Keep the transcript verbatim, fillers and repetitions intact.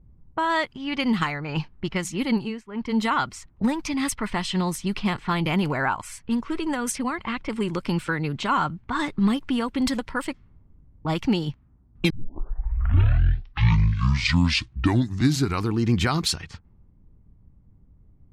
But you didn't hire me because you didn't use LinkedIn Jobs. LinkedIn has professionals you can't find anywhere else, including those who aren't actively looking for a new job, but might be open to the perfect... like me. Users don't visit other leading job sites.